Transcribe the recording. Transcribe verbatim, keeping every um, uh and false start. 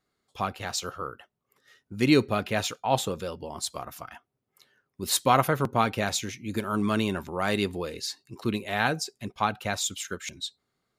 podcasts are heard. Video podcasts are also available on Spotify. With Spotify for Podcasters, you can earn money in a variety of ways, including ads and podcast subscriptions.